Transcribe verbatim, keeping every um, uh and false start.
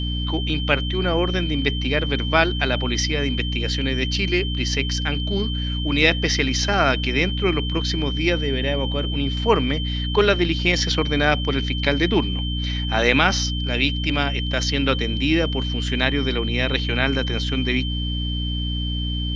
impartió una orden de investigar verbal a la Policía de Investigaciones de Chile, Plisex Ancud, unidad especializada que dentro de los próximos días deberá evacuar un informe con las diligencias ordenadas por el fiscal de turno. Además, la víctima está siendo atendida por funcionarios de la Unidad Regional de Atención de Víctimas